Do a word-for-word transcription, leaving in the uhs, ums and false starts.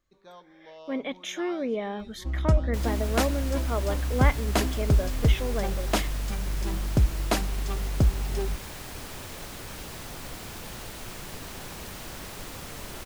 When Etruria was conquered by the Roman Republic, Latin became the official language.